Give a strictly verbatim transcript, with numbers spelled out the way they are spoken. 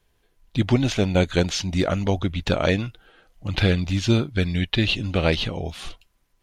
Die Bundesländer grenzen die Anbaugebiete ein und teilen diese, wenn nötig, in Bereiche auf.